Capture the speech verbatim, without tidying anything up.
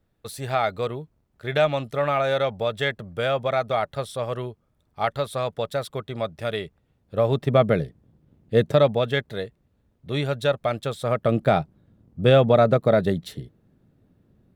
ମସିହା ଆଗରୁ କ୍ରୀଡ଼ା ମନ୍ତ୍ରଣାଳୟର ବଜେଟ୍ ବ୍ୟୟବରାଦ ଆଠଶହରୁ ଆଠଶହପଚାଶ କୋଟି ମଧ୍ୟରେ ରହୁଥିବାବେଳେ ଏଥର ବଜେଟ୍‌ରେ ଦୁଇହଜାର ପାଞ୍ଚଶହ ଟଙ୍କା ବ୍ୟୟବରାଦ କରାଯାଇଛି ।